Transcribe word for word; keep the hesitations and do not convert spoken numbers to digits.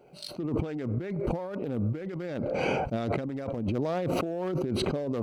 So they're playing a big part in a big event uh, coming up on July fourth. It's called the